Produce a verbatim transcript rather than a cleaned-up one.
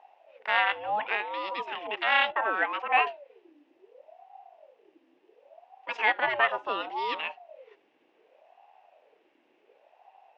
อ่านโน้นอ่านนี้ไม่ใช่มันอ้างตลอดนะใช่ไหมไม่ใช่ป้าป้าเขาฟ้องพี่นะ